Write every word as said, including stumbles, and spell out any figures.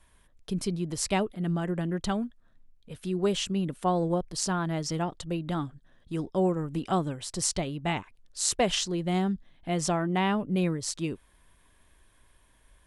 continued the scout in a muttered undertone. "If you wish me to follow up the sign as it ought to be done, you'll order the others to stay back, 'specially them as are now nearest you."